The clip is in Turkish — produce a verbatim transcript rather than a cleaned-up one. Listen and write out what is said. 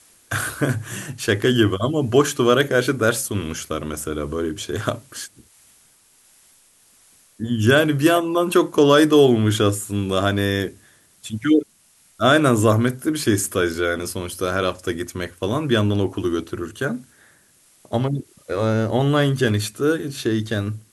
Şaka gibi ama boş duvara karşı ders sunmuşlar mesela, böyle bir şey yapmış. Yani bir yandan çok kolay da olmuş aslında hani, çünkü o- aynen zahmetli bir şey staj yani, sonuçta her hafta gitmek falan bir yandan okulu götürürken. Ama e, onlineken işte şeyken